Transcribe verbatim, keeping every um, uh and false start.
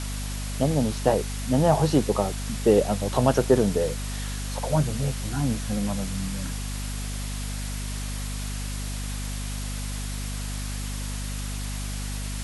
何々したい、何々欲しいとかってあの止まっちゃってるんで、そこまで見えてないんですよね、まだ全然。